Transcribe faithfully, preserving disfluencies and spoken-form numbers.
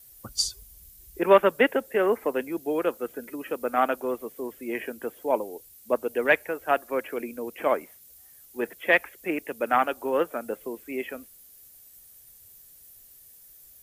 It was a bitter pill for the new board of the Saint Lucia Banana Growers Association to swallow, but the directors had virtually no choice, with checks paid to banana growers and associations